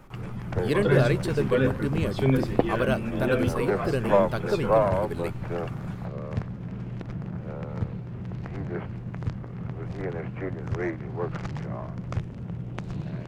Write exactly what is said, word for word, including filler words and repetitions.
இரண்டு அரைச்சதங்கள் மட்டுமே அடித்து அவரால் தனது செயல்திறனை தக்க வைக்க முடியவில்லை.